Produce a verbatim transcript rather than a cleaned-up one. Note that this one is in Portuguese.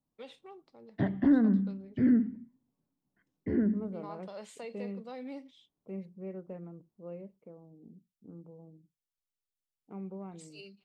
Mas pronto, olha, pode fazer. Mas olha, Malta, acho que aceita que tens, dói menos. tens de ver o Demon Slayer, que é um, um bom, é um bom anime. Sim.